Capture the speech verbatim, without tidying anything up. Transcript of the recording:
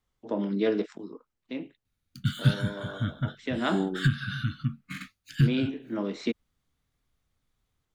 Copa Mundial de Fútbol, ¿sí? Uh, opción A, mil novecientos